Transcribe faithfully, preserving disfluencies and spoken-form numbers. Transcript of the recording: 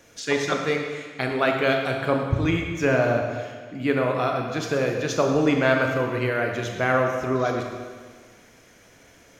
say something, and like a, a complete, uh, you know, uh, just a just a woolly mammoth over here, I just barreled through. I was